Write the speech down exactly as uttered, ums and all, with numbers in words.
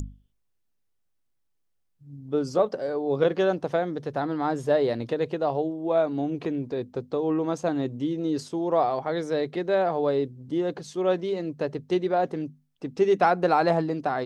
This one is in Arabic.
بالظبط. وغير كده انت فاهم بتتعامل معاه ازاي، يعني كده كده هو ممكن ت- ت- تقول له مثلا اديني صورة او حاجة زي كده، هو يديلك الصورة دي، انت تبتدي بقى تم- تبتدي تعدل عليها اللي انت عايزه.